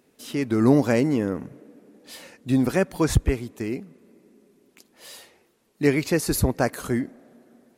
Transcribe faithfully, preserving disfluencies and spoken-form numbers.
de long règne, d'une vraie prospérité. Les richesses se sont accrues,